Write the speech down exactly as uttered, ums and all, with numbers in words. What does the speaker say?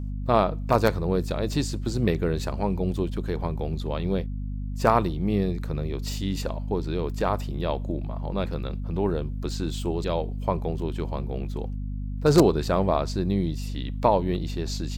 那大家可能会讲，哎，其实不是每个人想换工作就可以换工作啊，因为家里面可能有妻小或者有家庭要顾嘛，那可能很多人不是说要换工作就换工作。但是我的想法是，你与其抱怨一些事情，